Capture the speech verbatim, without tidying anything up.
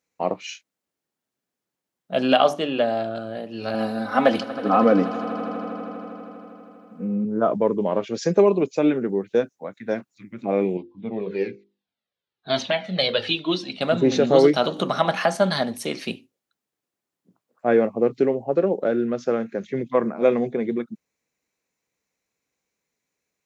ما أعرفش. ال قصدي ال العملي. العملي. إمم، لأ برضه ما أعرفش، بس أنت برضه بتسلِّم ريبورتات وأكيد هياخد تربيط على الحضور والغياب. أنا سمعت إن هيبقى في جزء كمان وفي من الجزء شفوي. بتاع دكتور محمد حسن هنتسأل فيه. أيوه، أنا حضرت له محاضرة وقال مثلًا كان في مقارنة، قال أنا ممكن أجيب لك